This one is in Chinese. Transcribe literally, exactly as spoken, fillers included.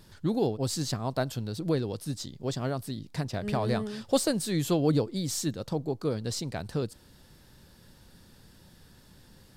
如果我是想要单纯的是为了我自己，我想要让自己看起来漂亮、嗯、或甚至于说我有意识的透过个人的性感特质